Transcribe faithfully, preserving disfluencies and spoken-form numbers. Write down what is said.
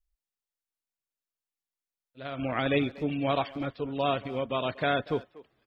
السلام عليكم ورحمة الله وبركاته.